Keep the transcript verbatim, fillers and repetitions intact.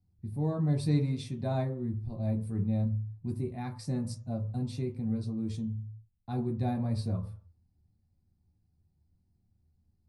Before Mercedes Shaddai replied Ferdinand with the accents of unshaken resolution, "I would die myself."